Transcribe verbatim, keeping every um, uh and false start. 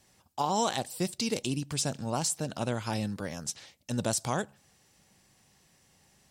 All at fifty to eighty percent less than other high-end brands. And the best part?